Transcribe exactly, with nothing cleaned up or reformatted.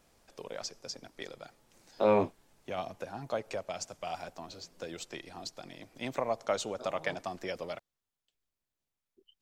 turia sitten sinne pilveen. Oh. Ja tehdään kaikkea päästä päähän, että on se sitten just ihan sitä niin infraratkaisua, että rakennetaan tietoverkkoa.